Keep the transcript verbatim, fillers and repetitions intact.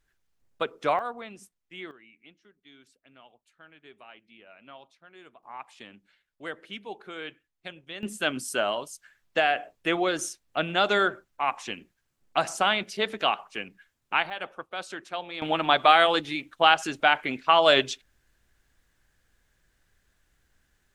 But Darwin's theory introduced an alternative idea, an alternative option where people could convince themselves that there was another option, a scientific option. I had a professor tell me in one of my biology classes back in college,